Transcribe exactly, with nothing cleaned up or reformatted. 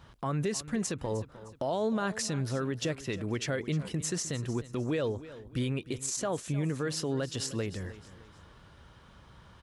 On this principle, all maxims are rejected which are inconsistent with the will being itself universal legislator.